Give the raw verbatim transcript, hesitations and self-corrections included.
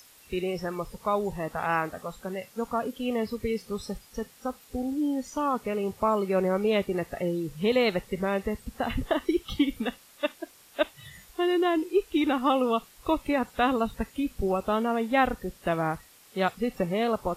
pidin semmoista kauheata ääntä, koska ne joka ikinen supistus, se, se sattuu niin saakelin paljon, ja mä mietin, että ei helvetti, mä en tee tätä enää ikinä. Mä en enää ikinä halua kokea tällaista kipua, tää on aivan järkyttävää. Ja sit se helpot,